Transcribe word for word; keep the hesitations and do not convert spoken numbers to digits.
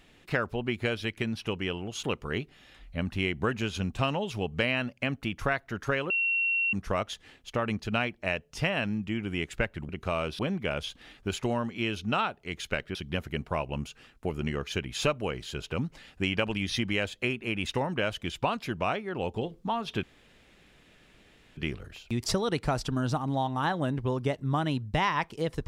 Careful because it can still be a little slippery. M T A Bridges and Tunnels will ban empty tractor trailers and trucks starting tonight at ten due to the expected to cause wind gusts. The storm is not expected significant problems for the New York City subway system. The W C B S eight eighty Storm Desk is sponsored by your local Mazda dealers. Utility customers on Long Island will get money back if the